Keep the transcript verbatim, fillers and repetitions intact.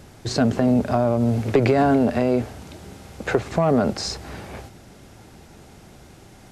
Something um, began a performance